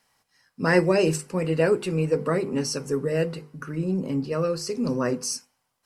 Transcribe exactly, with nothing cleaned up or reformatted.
My wife pointed out to me the brightness of the red, green, and yellow signal lights.